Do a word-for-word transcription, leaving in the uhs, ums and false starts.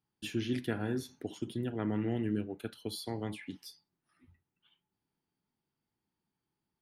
Monsieur Gilles Carrez, pour soutenir l'amendement numéro quatre cent vingt-huit.